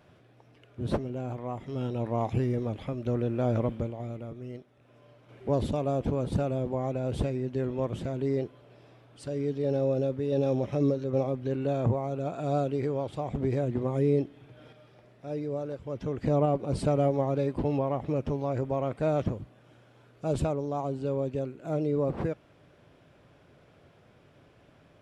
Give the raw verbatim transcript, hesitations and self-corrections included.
بسم الله الرحمن الرحيم. الحمد لله رب العالمين، والصلاة والسلام على سيد المرسلين سيدنا ونبينا محمد بن عبد الله وعلى آله وصحبه أجمعين. أيها الإخوة الكرام، السلام عليكم ورحمة الله وبركاته. أسأل الله عز وجل أن يوفق